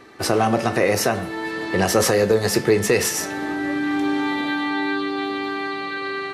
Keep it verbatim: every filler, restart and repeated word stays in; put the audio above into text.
Salamat lang kay Esang. Pinasasaya daw niya si Princess.